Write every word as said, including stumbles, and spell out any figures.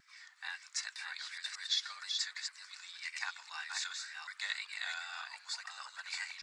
And the temperature is very strong. It took us to really capitalize. So we're getting uh, almost like a little mini